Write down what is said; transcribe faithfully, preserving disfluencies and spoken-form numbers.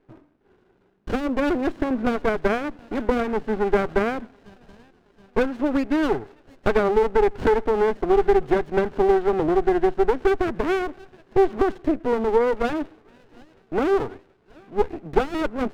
Calm down, your sin's not that bad. Your blindness isn't that bad. Well, this is what we do. I got a little bit of criticalness, a little bit of judgmentalism, a little bit of this, but it's not that bad. There's worse people in the world, right? No. God wants